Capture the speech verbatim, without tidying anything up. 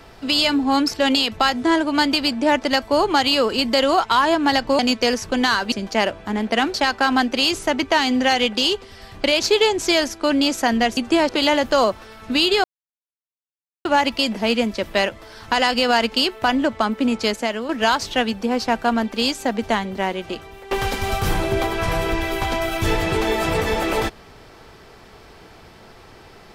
VM homes లోని పద్నాలుగు మంది విద్యార్థులకు మరియు ఇద్దరు ఆయమ్మలకు అని తెలుసుకున్న ఆవించారు. అనంతరం శాఖ మంత్రి సబితా ఇంద్రారెడ్డి రెసిడెన్షియల్ స్కూల్ ని సందర్శించి విద్యా పిల్లలతో వీడియో వారికి ధైర్యం చెప్పారు. అలాగే వారికి పండ్లు పంపిణీ చేశారు రాష్ట్ర విద్యాశాఖ మంత్రి సబితా ఇంద్రారెడ్డి.